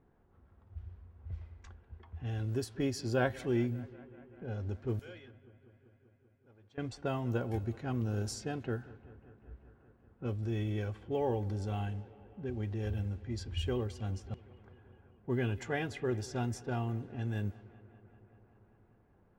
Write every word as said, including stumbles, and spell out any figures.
And this piece is actually uh, the pavilion of a gemstone that will become the center of the uh, floral design that we did in the piece of Schiller sunstone. We're going to transfer the sunstone and then